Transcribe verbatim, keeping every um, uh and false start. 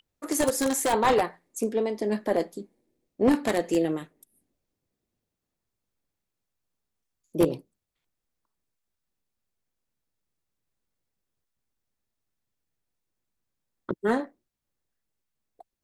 porque esa persona sea mala, simplemente no es para ti. No es para ti nomás. Dime. ¿Ah?